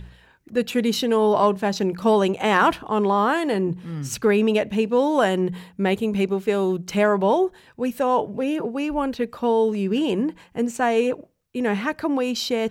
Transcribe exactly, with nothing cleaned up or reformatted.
the traditional old-fashioned calling out online and mm. screaming at people and making people feel terrible. We thought we we want to call you in and say, you know, how can we share